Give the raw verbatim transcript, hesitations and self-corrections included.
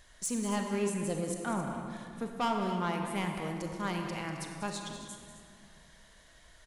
seemed to have reasons of his own for following my example and declining to answer questions.